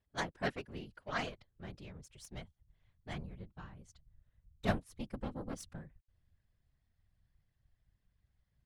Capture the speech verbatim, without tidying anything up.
"Lie perfectly quiet, my dear Mister Smith," Lanyard advised. "Don't speak above a whisper."